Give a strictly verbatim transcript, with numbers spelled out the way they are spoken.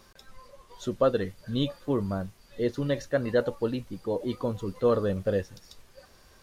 Su padre, Nick Fuhrman, es un ex candidato político y consultor de empresas.